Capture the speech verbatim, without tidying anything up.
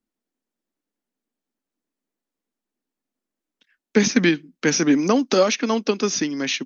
Percebi, percebi. Não, t- acho que não tanto assim, mas tipo.